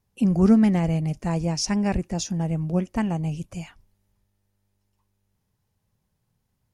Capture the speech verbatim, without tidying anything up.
Ingurumenaren eta jasangarritasunaren bueltan lan egitea.